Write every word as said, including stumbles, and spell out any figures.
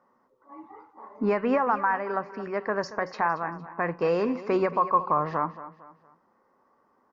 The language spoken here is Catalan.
Hi havia la mare i la filla que despatxaven, perquè ell feia poca cosa.